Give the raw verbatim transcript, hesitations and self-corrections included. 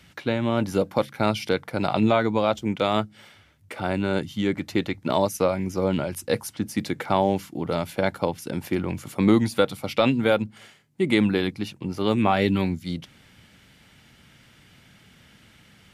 Disclaimer, dieser Podcast stellt keine Anlageberatung dar. Keine hier getätigten Aussagen sollen als explizite Kauf- oder Verkaufsempfehlungen für Vermögenswerte verstanden werden. Wir geben lediglich unsere Meinung wieder.